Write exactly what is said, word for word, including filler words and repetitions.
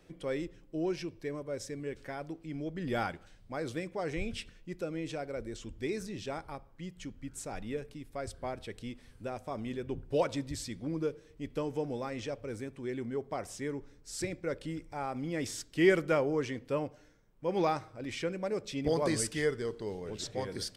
Aí, hoje o tema vai ser mercado imobiliário, mas vem com a gente e também já agradeço desde já a Pítio Pizzaria, que faz parte aqui da família do Pod de Segunda. Então vamos lá e já apresento ele, o meu parceiro, sempre aqui à minha esquerda hoje. Então vamos lá, Alexandre Mariottini. Ponta esquerda eu tô hoje. Ponta esquerda. Ponta